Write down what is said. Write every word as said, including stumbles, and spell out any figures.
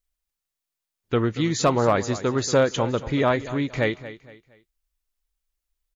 The review summarizes the research on the P I three K.